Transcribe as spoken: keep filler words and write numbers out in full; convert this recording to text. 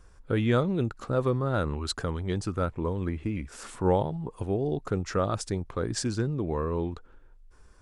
A young and clever man was coming into that lonely heath from, of all contrasting places in the world,